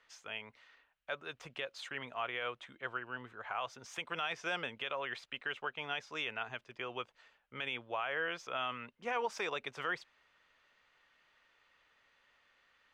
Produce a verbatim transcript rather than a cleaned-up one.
thing to get streaming audio to every room of your house and synchronize them and get all your speakers working nicely and not have to deal with many wires. Um, yeah, I will say, like, it's a very